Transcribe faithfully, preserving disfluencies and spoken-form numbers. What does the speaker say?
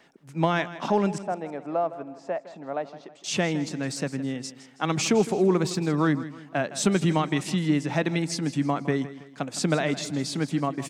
My whole understanding of love and sex and relationships changed in those seven years. And I'm sure for all of us in the room, uh, some of you might be a few years ahead of me, some of you might be kind of similar age to me, some of you might be a